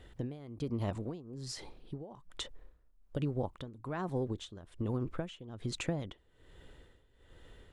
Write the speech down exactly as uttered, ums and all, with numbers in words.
The man didn't have wings, he walked, but he walked on the gravel which left no impression of his tread.